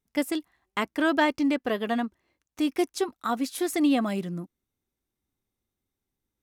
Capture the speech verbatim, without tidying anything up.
സർക്കസിൽ അക്രോബാറ്റിൻറെ പ്രകടനം തികച്ചും അവിശ്വസനീയമായിരുന്നു!